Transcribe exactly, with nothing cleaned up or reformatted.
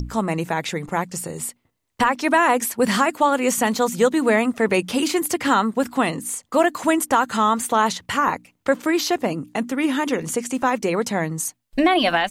ethical manufacturing practices. Pack your bags with high-quality essentials you'll be wearing for vacations to come with Quince. Go to quince.com slash pack for free shipping and three sixty-five day returns. Many of us